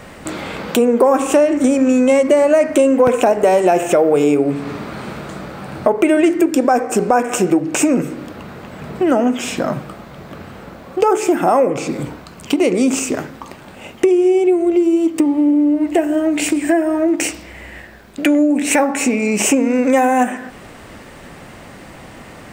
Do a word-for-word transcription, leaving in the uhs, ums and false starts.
Quem gosta de mim é dela, quem gosta dela sou eu. É o pirulito que bate, bate do Kim. Nossa. Doce House. Que delícia. Pirulito Doce House do Salsichinha.